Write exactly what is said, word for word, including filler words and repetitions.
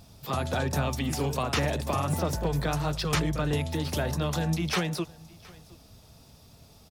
Fragt Alter, wieso war der Advanced? Das Bunker hat schon überlegt, dich gleich noch in die Train zu